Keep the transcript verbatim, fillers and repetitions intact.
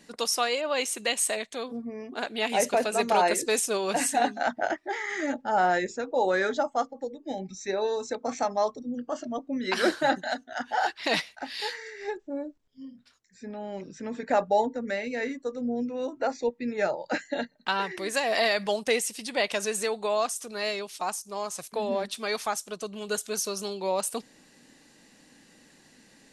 Eu tô só eu, aí se der certo, eu Uhum. ah, me Aí arrisco a faz pra fazer pra outras mais. pessoas, sim. Ah, isso é boa. Eu já faço pra todo mundo. Se eu, se eu passar mal, todo mundo passa mal comigo. Se não, se não ficar bom também, aí todo mundo dá a sua opinião. Ah, pois é, é bom ter esse feedback. Às vezes eu gosto, né? Eu faço, nossa, ficou Uhum. ótimo, aí eu faço pra todo mundo, as pessoas não gostam.